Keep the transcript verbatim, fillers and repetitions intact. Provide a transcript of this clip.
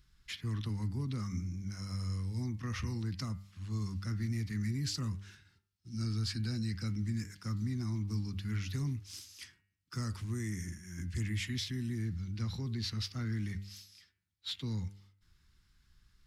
четвёртого года он прошел этап в кабинете министров. На заседании Кабмина он был утвержден. Как вы перечислили, доходы составили сто